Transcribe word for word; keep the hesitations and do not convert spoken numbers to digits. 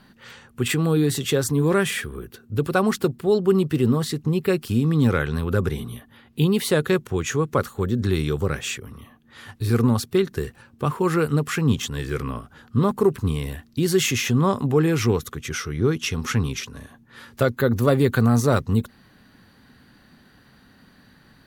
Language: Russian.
Почему ее сейчас не выращивают? Да потому что полба не переносит никакие минеральные удобрения, и не всякая почва подходит для ее выращивания. Зерно спельты похоже на пшеничное зерно, но крупнее и защищено более жесткой чешуей, чем пшеничное. Так как два века назад никто